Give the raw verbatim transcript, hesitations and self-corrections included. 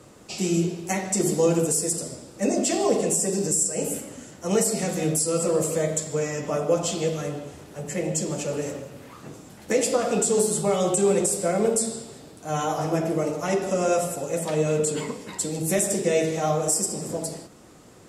the active load of the system. And they're generally considered as safe, unless you have the observer effect where by watching it I'm, I'm creating too much overhead. Benchmarking tools is where I'll do an experiment. Uh, I might be running I perf or F I O to, to investigate how a system performs.